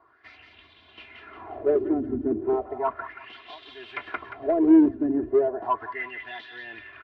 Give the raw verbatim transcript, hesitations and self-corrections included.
Those ones have been popping up. One he's been here forever. Alpha Daniel factor in.